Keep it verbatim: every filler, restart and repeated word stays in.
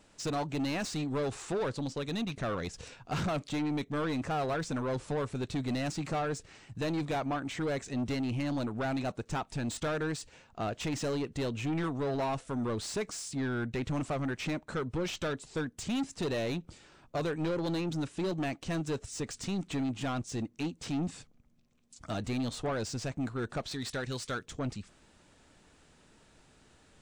Sanal Ganassi, row four. It's almost like an IndyCar race. Uh, Jamie McMurray and Kyle Larson in row four for the two Ganassi cars. Then you've got Martin Truex and Denny Hamlin rounding out the top ten starters. Uh, Chase Elliott, Dale Junior roll off from row six. Your Daytona five hundred champ Kurt Busch starts thirteenth today. Other notable names in the field, Matt Kenseth sixteenth, Jimmy Johnson eighteenth. Uh, Daniel Suarez, the second career Cup Series start, he'll start twenty-fifth.